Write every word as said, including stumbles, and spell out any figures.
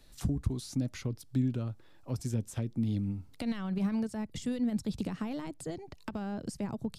Fotos, Snapshots, Bilder aus dieser Zeit nehmen. Genau, und wir haben gesagt, schön, wenn es richtige Highlights sind, aber es wäre auch okay,